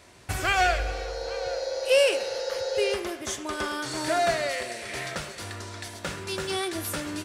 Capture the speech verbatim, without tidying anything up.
И ты любишь маму. Меня не заменишь.